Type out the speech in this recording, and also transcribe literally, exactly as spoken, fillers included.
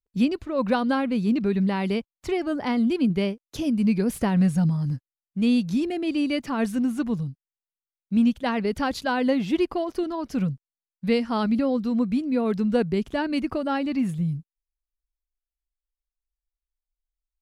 Yeni programlar ve yeni bölümlerle Travel and Living'de kendini gösterme zamanı. Neyi giymemeliyle tarzınızı bulun. Minikler ve taçlarla jüri koltuğuna oturun. Ve hamile olduğumu bilmiyordum da beklenmedik olaylar izleyin.